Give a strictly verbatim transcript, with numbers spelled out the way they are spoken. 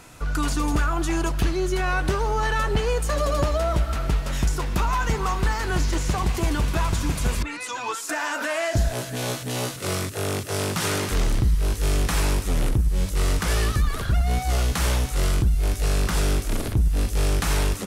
Goes around you to please, yeah, I do what I need to. So pardon my manners, just something about you turns me to a savage.